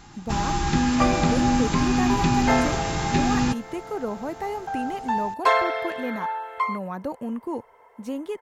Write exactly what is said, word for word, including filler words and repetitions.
ᱵᱟ ᱵᱟᱹᱧ ᱯᱟᱹᱛᱭᱟᱹᱣ ᱫᱟᱲᱮᱭᱟᱜ ᱠᱟᱱᱟ ᱡᱮ ᱱᱚᱣᱟ ᱤᱛᱟᱹ ᱠᱚ ᱨᱚᱦᱚᱭ ᱛᱟᱭᱚᱢ ᱛᱤᱱᱟᱹᱜ ᱞᱚᱜᱚᱱ ᱯᱚᱴᱠᱚᱡ ᱞᱮᱱᱟ ᱾ ᱱᱚᱣᱟ ᱫᱚ ᱩᱱᱠᱩ ᱡᱮᱜᱮᱫ